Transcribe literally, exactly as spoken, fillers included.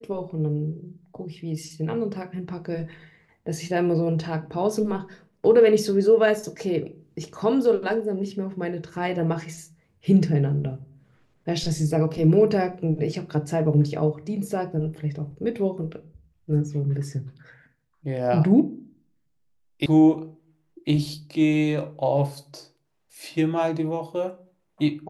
Mittwoch und dann gucke ich, wie ich den anderen Tag einpacke, dass ich da immer so einen Tag Pause mache. Oder wenn ich sowieso weiß, okay, ich komme so langsam nicht mehr auf meine drei, dann mache ich es hintereinander. Weißt du, dass ich sage, okay, Montag, und ich habe gerade Zeit, warum nicht auch Dienstag, dann vielleicht auch Mittwoch und ne, so ein bisschen. Und Ja. du? Du, ich gehe oft viermal die Woche. I-